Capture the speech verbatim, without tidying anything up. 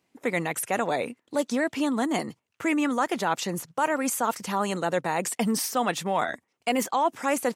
for your next getaway, like European linen, premium luggage options, buttery soft Italian leather bags, and so much more. And is all priced at